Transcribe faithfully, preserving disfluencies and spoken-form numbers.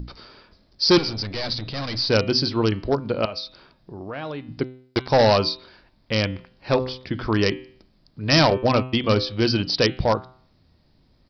Citizens in Gaston County said this is really important to us, rallied the, the cause, and helped to create now one of the most visited state parks